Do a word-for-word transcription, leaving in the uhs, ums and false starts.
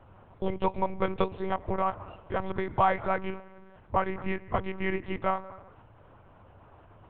untuk membentuk Singapura yang lebih baik lagi bagi diri kita.